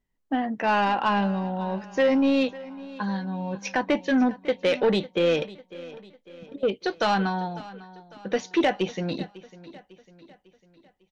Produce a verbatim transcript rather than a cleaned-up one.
なんか、あの、普通に、あの、地下鉄乗ってて降りて、で、ちょっとあの、私ピラティスに行っ